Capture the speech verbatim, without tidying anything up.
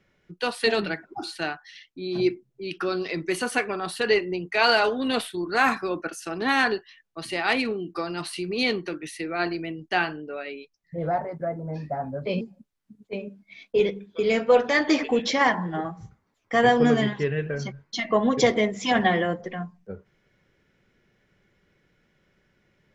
hacer otra cosa, y, y con, empezás a conocer en, en cada uno su rasgo personal, o sea, hay un conocimiento que se va alimentando ahí. Se va retroalimentando. Sí, sí. Y, y lo importante es escucharnos, cada uno de nosotros se escucha con mucha atención al otro.